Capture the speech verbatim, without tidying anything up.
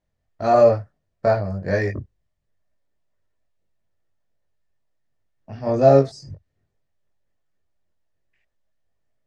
اه فاهمك ايوه. هو ده بس.